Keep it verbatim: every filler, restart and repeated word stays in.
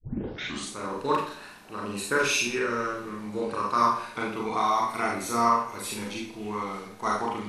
și spre aeroport la minister și vom trata pentru a realiza sinergii cu, cu aeroportul